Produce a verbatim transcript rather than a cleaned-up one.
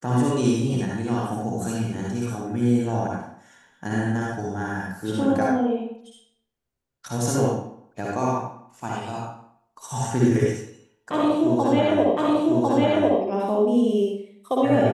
ตอนช่วงนี้ที่เห็นนะที่รอดของผมเคยเห็นนะที่เขาไม่รอดอะอันนั้นน่ากลัวมากคือเหมือนกับเขาสลบแล้วก็ไฟก็คลอกไปเลยก็อันนี้คือลุกเขาขึ้นไม่ได้มาบอกอันนี้คือเขาไม่ได้บอกว่าเขามีเขามีแบบ